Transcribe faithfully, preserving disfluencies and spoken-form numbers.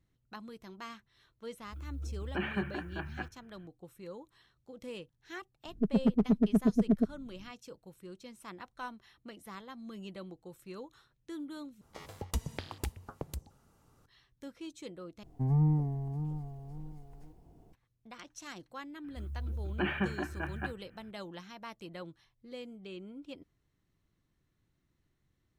ba mươi tháng ba với giá tham chiếu là mười bảy nghìn hai trăm đồng một cổ phiếu. Cụ thể, hát ét pê đăng ký giao dịch hơn mười hai triệu cổ phiếu trên sàn Upcom, mệnh giá là mười nghìn đồng một cổ phiếu, tương đương từ khi chuyển đổi thành đã trải qua năm lần tăng vốn từ số vốn điều lệ ban đầu là hai mươi ba tỷ đồng lên đến hiện